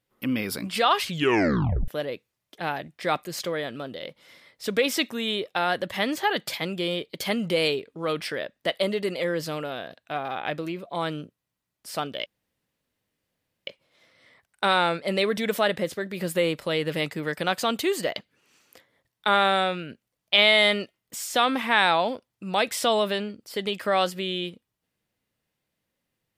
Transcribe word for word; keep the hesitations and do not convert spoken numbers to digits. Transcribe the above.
Amazing. Josh Yo Athletic uh, dropped this story on Monday. So basically, uh, the Pens had a ten-day road trip that ended in Arizona, uh, I believe, on Sunday. Um, and they were due to fly to Pittsburgh because they play the Vancouver Canucks on Tuesday. Um, and somehow, Mike Sullivan, Sidney Crosby,